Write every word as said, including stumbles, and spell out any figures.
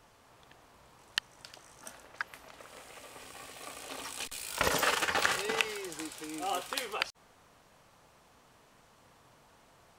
Easy peasy. Oh, too much.